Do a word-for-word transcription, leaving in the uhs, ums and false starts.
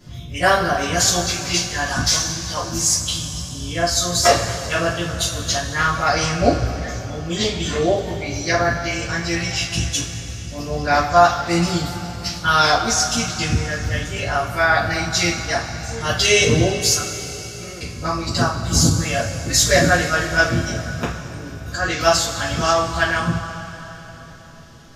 Iranga eyasookedde ddala bamuta Wizkid eyasoose yabadde mu kifo kya namba emu. Omuyimbi owokubiri yabadde Angelique Kidjo ono ng'ava Benin. Wizkid naye ava Nigeria ate owokusatu bamuyita P-Square. P-Square kale bali babiri kale basooka ne baawukanamu.